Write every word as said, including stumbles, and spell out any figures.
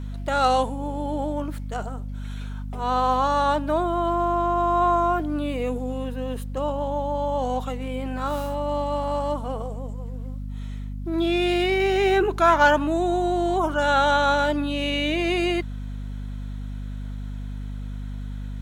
Ta hulfta anoni uzustohvina nim karmurani